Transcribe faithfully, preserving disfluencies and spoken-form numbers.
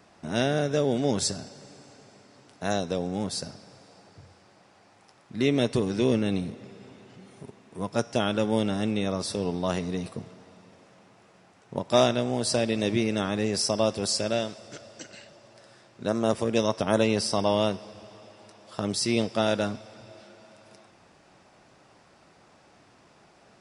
هذا وموسى هذا وموسى لم تؤذونني وقد تعلمون أني رسول الله إليكم. وقال موسى لنبينا عليه الصلاة والسلام لما فرضت عليه الصلوات خمسين قال